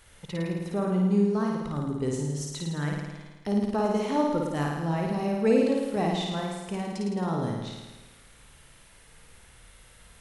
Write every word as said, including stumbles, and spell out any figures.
It had thrown a new light upon the business tonight, and by the help of that light I arrayed afresh my scanty knowledge.